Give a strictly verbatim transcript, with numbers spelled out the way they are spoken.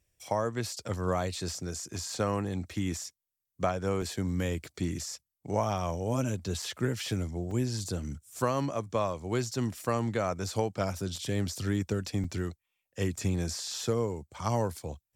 harvest of righteousness is sown in peace by those who make peace. Wow, what a description of wisdom from above, wisdom from God. This whole passage, James three, thirteen through eighteen, is so powerful.